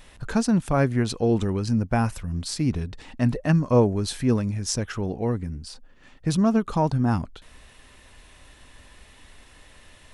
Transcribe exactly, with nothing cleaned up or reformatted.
A cousin five years older was in the bathroom, seated, and M O was feeling his sexual organs. His mother called him out.